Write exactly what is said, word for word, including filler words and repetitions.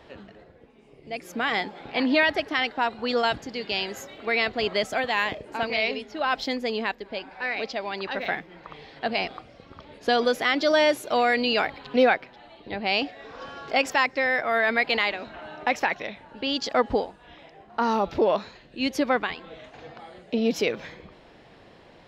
next month. And here at Tectonic Pop, we love to do games. We're going to play this or that. So okay. I'm going to give you two options, and you have to pick right. whichever one you okay. prefer. Okay. So Los Angeles or New York? New York. Okay. X Factor or American Idol? X Factor. Beach or pool? Oh, pool. YouTube or Vine? YouTube.